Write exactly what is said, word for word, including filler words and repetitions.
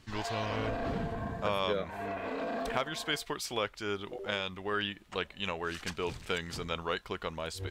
Single time. Um, yeah. Have your spaceport selected, and where you like, you know, where you can build things, and then right-click on my space.